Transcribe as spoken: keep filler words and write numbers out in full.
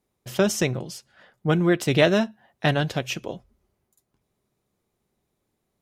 First singles, "When We're Together" and "Untouchable".